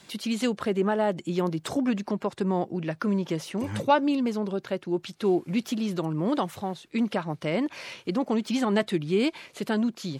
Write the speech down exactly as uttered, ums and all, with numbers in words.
est utilisé auprès des malades ayant des troubles du comportement ou de la communication. Mmh. trois mille maisons de retraite ou hôpitaux l'utilisent dans le monde. En France, une quarantaine. Et donc, on l'utilise en atelier. C'est un outil